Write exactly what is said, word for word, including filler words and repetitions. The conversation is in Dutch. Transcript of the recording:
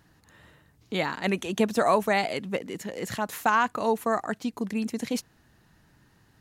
Ja, en ik, ik heb het erover. Hè. Het, het, het gaat vaak over artikel drieëntwintig. Is